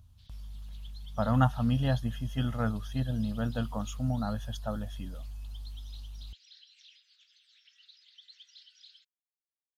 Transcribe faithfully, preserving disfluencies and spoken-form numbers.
Para una familia es difícil reducir el nivel del consumo una vez establecido.